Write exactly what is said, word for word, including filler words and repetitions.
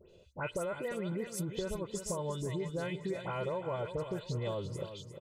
از طرفی هم انگلیس بوشهر را واسه ساماندهی جنگ توی عراق و اطرافش نیاز داشت.